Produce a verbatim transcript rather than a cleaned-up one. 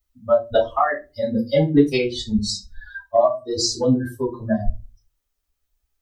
but the heart and the implications of this wonderful command.